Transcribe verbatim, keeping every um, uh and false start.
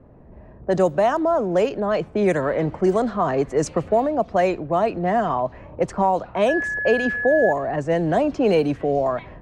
The Dobama Late Night Theater in Cleveland Heights is performing a play right now. It's called Angst eighty-four, as in nineteen eighty-four.